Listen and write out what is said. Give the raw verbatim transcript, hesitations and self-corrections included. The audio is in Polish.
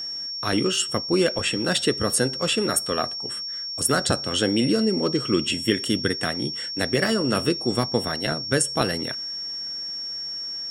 A już wapuje osiemnaście procent osiemnastolatków. Oznacza to, że miliony młodych ludzi w Wielkiej Brytanii nabierają nawyku wapowania bez palenia.